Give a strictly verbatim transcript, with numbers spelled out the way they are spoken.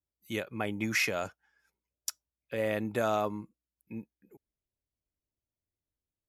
yeah, minutia. And um,